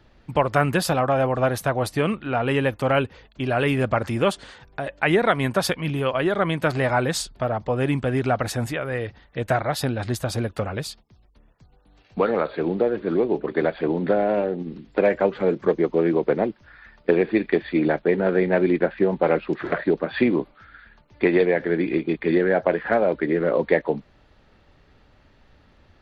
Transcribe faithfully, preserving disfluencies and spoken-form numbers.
importantes a la hora de abordar esta cuestión, la ley electoral y la ley de partidos. ¿Hay herramientas, Emilio, hay herramientas legales para poder impedir la presencia de etarras en las listas electorales? Bueno, la segunda desde luego, porque la segunda trae causa del propio Código Penal. Es decir, que si la pena de inhabilitación para el sufragio pasivo que lleve, acredi- que lleve aparejada o que lleve o que acompañe